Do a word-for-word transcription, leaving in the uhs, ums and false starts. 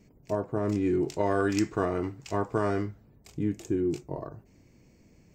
R prime U, R, U prime, R prime, U two, R.